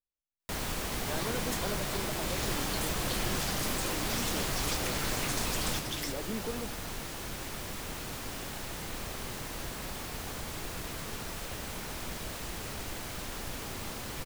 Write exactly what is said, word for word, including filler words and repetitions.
يعني انا بص انا بحب حاجات القديم كله.